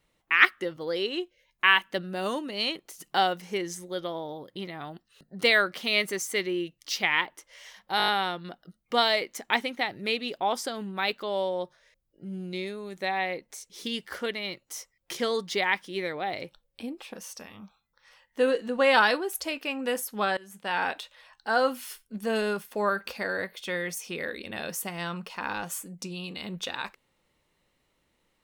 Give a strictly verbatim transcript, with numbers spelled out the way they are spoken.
actively at the moment of his little, you know, their Kansas City chat. Um, but I think that maybe also Michael knew that he couldn't kill Jack either way. Interesting. The the way I was taking this was that of the four characters here, you know, Sam, Cass, Dean, and Jack,